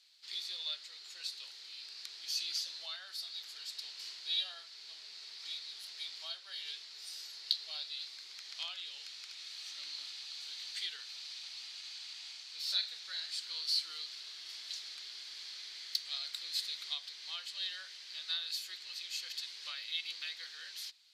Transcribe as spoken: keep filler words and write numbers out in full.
piezoelectric crystal. You see some wires on the crystal. They are being, being vibrated by the audio from the computer. The second branch goes through uh, acoustic optic modulator, and that is frequency shifted by eighty megahertz.